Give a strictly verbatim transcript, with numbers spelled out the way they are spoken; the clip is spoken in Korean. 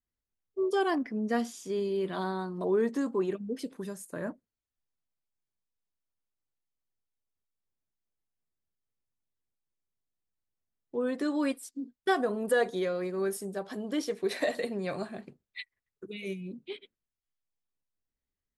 친절한 금자씨랑 막 올드보이 이런 거 혹시 보셨어요? 올드보이 진짜 명작이에요. 이거 진짜 반드시 보셔야 되는 영화라니. 네.